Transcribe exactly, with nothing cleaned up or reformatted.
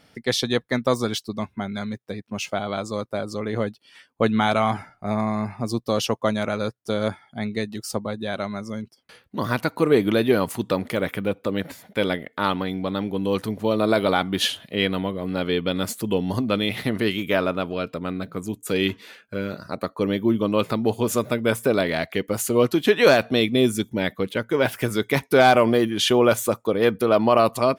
és egyébként azzal is tudnak menni, amit te itt most felvázoltál, Zoli, hogy, hogy már a, a, az utolsó kanyar előtt engedjük szabadjára a mezőnyt. Na hát akkor végül egy olyan futam kerekedett, amit tényleg álmainkban nem gondoltunk volna, legalábbis én a magam nevében ezt tudom mondani, én végig ellene voltam ennek az utcai, hát akkor még úgy gondoltam bohózatnak, de ez tényleg elképesztő volt, úgyhogy jöhet még, nézzük meg, hogyha a következő kettő három négy is jó lesz, akkor én tőlem maradhat,